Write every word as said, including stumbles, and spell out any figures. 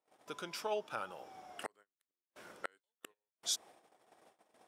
The control panel.